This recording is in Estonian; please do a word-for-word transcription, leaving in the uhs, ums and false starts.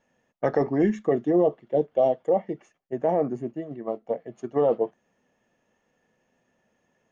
Aga kui ükskord jõuabki kätte aeg krahhiks, ei tähenda see tingimata, et see tuleb oktoobris.